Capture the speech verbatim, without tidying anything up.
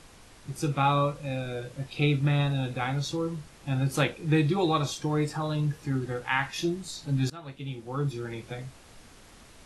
It's about a, a caveman and a dinosaur, and it's like they do a lot of storytelling through their actions, and there's not like any words or anything.